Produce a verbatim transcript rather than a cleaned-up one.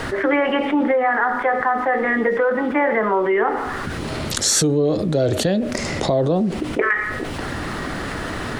Sıvıya geçince yani akciğer kanserlerinde dördüncü evre mi oluyor? Sıvı derken pardon? Yani